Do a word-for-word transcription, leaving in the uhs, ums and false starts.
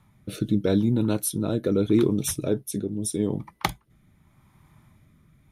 Für die Berliner Nationalgalerie und das Leipziger Museum.